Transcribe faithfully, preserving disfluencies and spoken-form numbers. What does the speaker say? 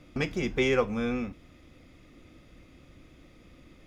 ไม่กี่ปีหรอกมึง